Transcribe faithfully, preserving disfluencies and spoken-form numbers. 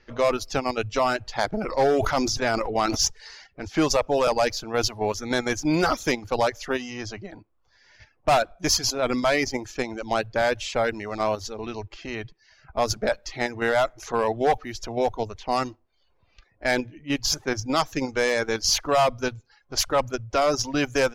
God has turned on a giant tap and it all comes down at once and fills up all our lakes and reservoirs, and then there's nothing for like three years again. But this is an amazing thing that my dad showed me when I was a little kid. I was about ten. We were out for a walk. We used to walk all the time. And you'd, there's nothing there. There's scrub, that, the scrub that does live there,